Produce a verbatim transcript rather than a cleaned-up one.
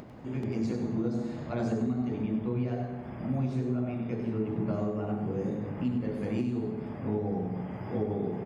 de emergencias futuras para hacer un mantenimiento vial. Muy seguramente aquí los diputados van a poder interferir o, o, o